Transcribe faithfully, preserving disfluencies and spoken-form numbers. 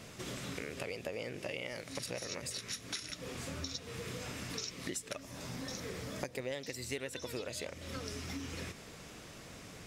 Está bien, está bien, está bien. Vamos a agarrar nuestro. Listo. Para que vean que sí sirve esta configuración.